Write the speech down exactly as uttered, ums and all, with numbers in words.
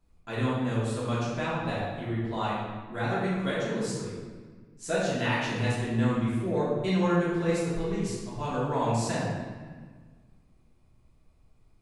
"I don't know so much about that," he replied, rather incredulously. "Such an action has been known before in order to place the police upon a wrong scent."